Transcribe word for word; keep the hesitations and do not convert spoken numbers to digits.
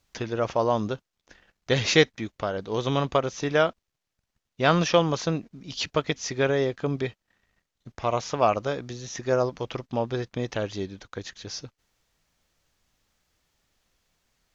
lira falandı. Dehşet büyük paraydı. O zamanın parasıyla yanlış olmasın iki paket sigaraya yakın bir parası vardı. Bizi sigara alıp oturup muhabbet etmeyi tercih ediyorduk açıkçası.